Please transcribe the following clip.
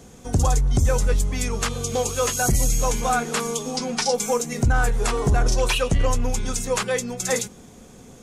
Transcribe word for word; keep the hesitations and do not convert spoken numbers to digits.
O ar que eu respiro morreu dando um calvário por um povo ordinário. Largou seu trono e o seu reino é